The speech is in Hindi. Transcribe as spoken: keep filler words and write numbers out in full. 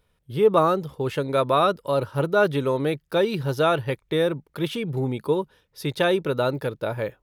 ये बांध होशंगाबाद और हरदा जिलों में कई हजार हेक्टेयर कृषि भूमि को सिंचाई प्रदान करता है।